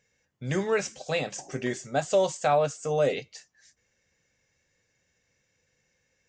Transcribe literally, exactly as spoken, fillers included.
Numerous plants produce methyl salicylate.